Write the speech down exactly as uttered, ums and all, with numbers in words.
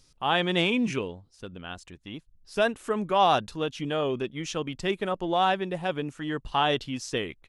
"I am an angel," said the master thief, "sent from God to let you know that you shall be taken up alive into heaven for your piety's sake."